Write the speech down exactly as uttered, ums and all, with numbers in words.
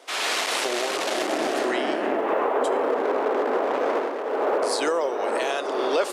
four, three, two, zero, and lift.